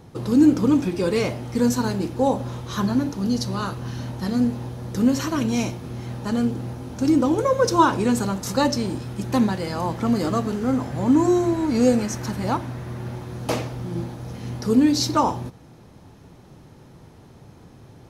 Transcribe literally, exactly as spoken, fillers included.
돈은 돈은 불결해. 그런 사람이 있고, 아 나는 돈이 좋아. 나는 돈을 사랑해. 나는 돈이 너무너무 좋아. 이런 사람 두 가지 있단 말이에요. 그러면 여러분은 어느 유형에 속하세요? 음, 돈을 싫어.